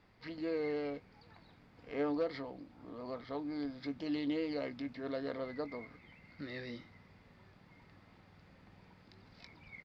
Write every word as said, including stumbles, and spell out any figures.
Puis et un garçon, un garçon qui c'était l'aîné, il a été tué à la guerre de quatorze. Mais oui.